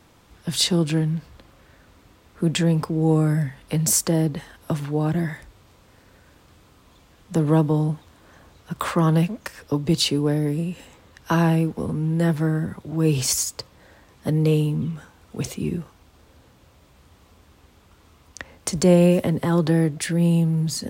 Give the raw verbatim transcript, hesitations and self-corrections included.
of children who drink war instead of water. The rubble, a chronic obituary. I will never waste a name with you. Today, an elder dreams